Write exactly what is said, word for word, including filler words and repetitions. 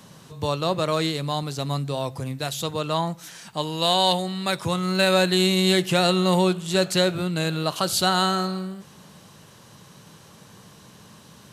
بالا برای امام زمان دعا کنیم. دستا بالا. اللهم کن لولیک الحجة ابن الحسن